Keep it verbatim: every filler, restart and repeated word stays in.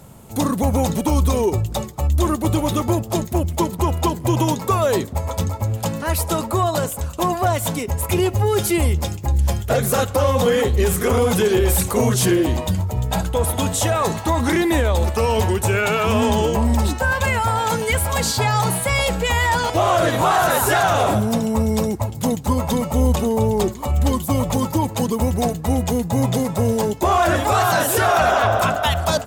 А что голос у Васьки скрипучий? Так зато мы изгрудились кучей. Кто стучал, кто гремел, кто гудел, чтобы он не смущался и пел. Пой, Вася! Пой, Вася!